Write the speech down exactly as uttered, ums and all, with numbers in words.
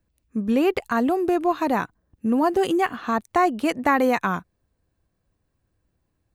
Blade ᱟᱞᱚᱢ ᱵᱮᱵᱚᱦᱟᱨᱟ᱾ ᱱᱚᱶᱟ ᱫᱚ ᱤᱧᱟᱜ ᱦᱟᱨᱛᱟᱭ ᱜᱮᱫ ᱫᱟᱲᱮᱭᱟᱜᱼᱟ ᱾